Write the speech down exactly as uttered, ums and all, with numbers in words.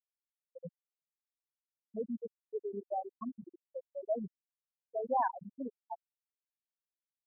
maybe just giving you guys something to relate. So yeah, I do.